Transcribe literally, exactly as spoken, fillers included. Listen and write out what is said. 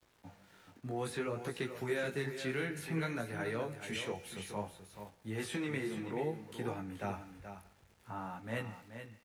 무엇을 어떻게 구해야 될지를 생각나게 하여 주시옵소서. 예수님의 이름으로 기도합니다. 아멘.